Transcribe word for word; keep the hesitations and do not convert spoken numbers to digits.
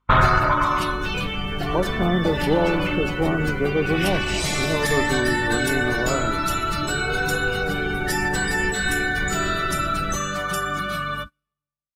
What kind of blows does one deliver next in order to remain alive?